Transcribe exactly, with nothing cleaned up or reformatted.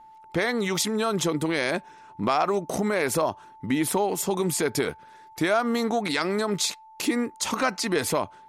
백육십 년 전통의 마루코메에서 미소 소금 세트, 대한민국 양념치킨 처갓집에서